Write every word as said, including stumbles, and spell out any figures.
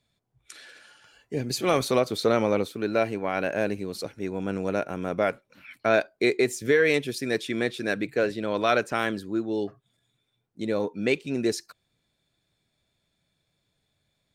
Yeah, Bismillah wa salatu wassalam ala rasulillahi wa ala alihi wa sahbihi wa man wala amma ba'd. Uh, it, it's very interesting that you mentioned that because, you know, a lot of times we will, you know, making this